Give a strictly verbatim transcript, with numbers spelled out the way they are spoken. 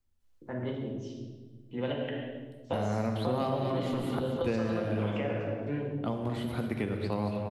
خلي بالك. انا بس بصراحة اول مرة اشوف ال- حد الفلوس اصلا لما بتبقى بكام. مم. اول مرة اشوف حد كده بصراحة.